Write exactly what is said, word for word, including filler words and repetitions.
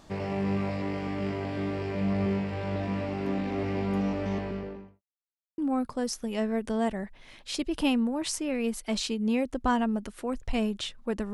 More closely over the letter, she became more serious as she neared the bottom of the fourth page, where the